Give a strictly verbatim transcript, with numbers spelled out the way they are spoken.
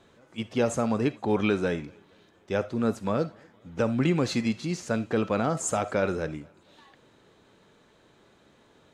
इतिहासामध्ये कोरलं जाईल. त्यातूनच मग दमडी मशिदीची संकल्पना साकार झाली.